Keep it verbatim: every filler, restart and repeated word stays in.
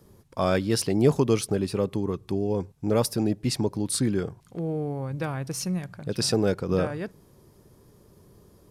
А если не художественная литература, то нравственные письма к Луцилию. О, да, это Сенека. Это Сенека, да. да я...